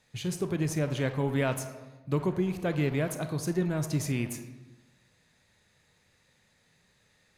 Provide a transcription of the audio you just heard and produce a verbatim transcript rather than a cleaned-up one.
šesťstopäťdesiat žiakov viac. Dokopy ich tak je viac ako sedemnásť tisíc.